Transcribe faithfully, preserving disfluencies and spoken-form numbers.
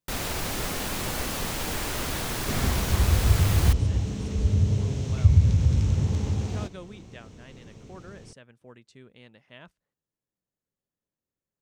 Chicago wheat down nine and a quarter at seven forty-two and a half.